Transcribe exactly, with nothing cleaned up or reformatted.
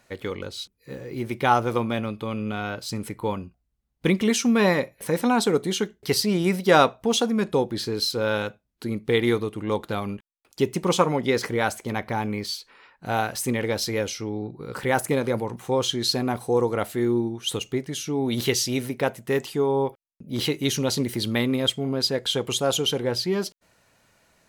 κιόλας, ειδικά δεδομένων των συνθήκων. Πριν κλείσουμε, θα ήθελα να σε ρωτήσω και εσύ η ίδια πώς αντιμετώπισες την περίοδο του lockdown και τι προσαρμογές χρειάστηκε να κάνεις στην εργασία σου. Χρειάστηκε να διαμορφώσεις ένα χώρο γραφείου στο σπίτι σου, είχες ήδη κάτι τέτοιο, ήσουν ασυνηθισμένη ας πούμε σε αποστάσεως εργασίας?